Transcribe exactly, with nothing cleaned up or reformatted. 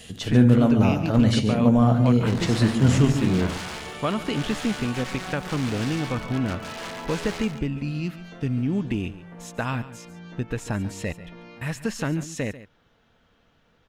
One of the interesting things I picked up from learning about Huna was that they believe the new day starts with the sunset. As the sun sets,